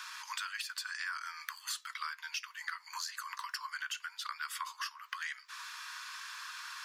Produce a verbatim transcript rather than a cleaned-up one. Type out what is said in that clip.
unterrichtete er im berufsbegleitenden Studiengang Musik- und Kulturmanagement an der Fachhochschule Bremen.